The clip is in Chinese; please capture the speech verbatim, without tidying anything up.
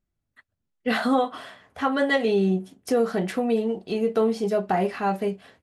然后他们那里就很出名一个东西叫白咖啡，